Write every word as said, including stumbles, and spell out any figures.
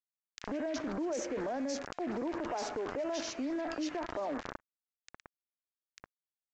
Durante duas semanas, o grupo passou pela China e Japão.